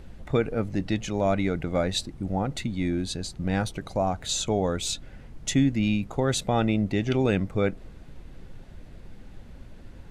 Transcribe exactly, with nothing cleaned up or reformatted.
output of the digital audio device that you want to use as the master clock source to the corresponding digital input